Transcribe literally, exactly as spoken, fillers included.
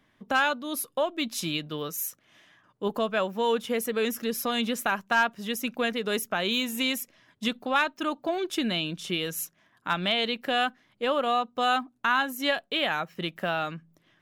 Resultados obtidos. O Copel Volt recebeu inscrições de startups de cinquenta e dois países, de quatro continentes: América, Europa, Ásia e África.